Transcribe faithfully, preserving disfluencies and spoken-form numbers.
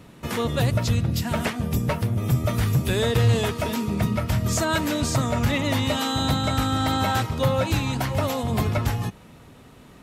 तेरे बिन सानू सोने कोई